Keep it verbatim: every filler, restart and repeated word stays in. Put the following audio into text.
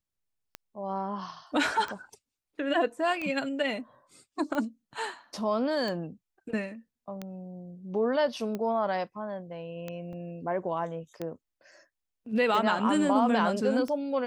와 진짜. 둘 다 최악이긴 한데. 저는 네. 음, 몰래 중고나라에 파는 애인 말고 아니 그 내 마음에 안 드는 마음에 안 드는 선물만 주는? 선물을